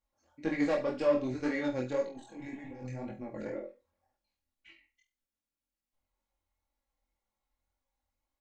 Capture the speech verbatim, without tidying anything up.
एक तरीके से आप बच जाओ, दूसरे तरीके में फंस जाओ, तो उसके लिए भी बहुत ध्यान रखना पड़ेगा।